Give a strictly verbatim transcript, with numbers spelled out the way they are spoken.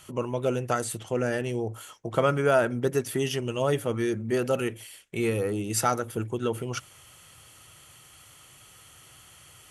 البرمجة اللي انت عايز تدخلها يعني و... وكمان بيبقى امبيدد في جيميناي، فبيقدر ي... يساعدك في الكود لو في مشكلة.